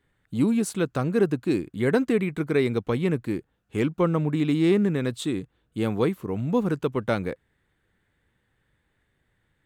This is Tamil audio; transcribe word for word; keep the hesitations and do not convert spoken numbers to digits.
யுஎஸ்ல தங்கறதுக்கு இடம் தேடிட்டு இருக்குற எங்க பையனுக்கு ஹெல்ப் பண்ண முடியலையேன்னு நனைச்சு என் வைஃப் ரொம்ப வருத்தப்பட்டாங்க.